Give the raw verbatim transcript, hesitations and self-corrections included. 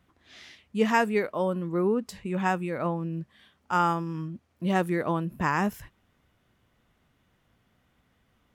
You have your own route, you have your own um you have your own path.